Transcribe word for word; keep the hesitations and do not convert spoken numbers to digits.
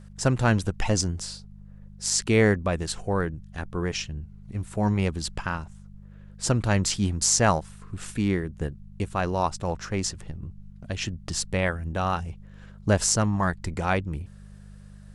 Sometimes the peasants, scared by this horrid apparition, inform me of his path. Sometimes he himself, who feared that if I lost all trace of him, I should despair and die, left some mark to guide me.